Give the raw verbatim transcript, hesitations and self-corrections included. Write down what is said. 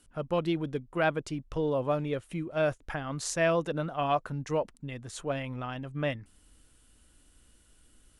Her body, with the gravity pull of only a few earth pounds, sailed in an arc and dropped near the swaying line of men.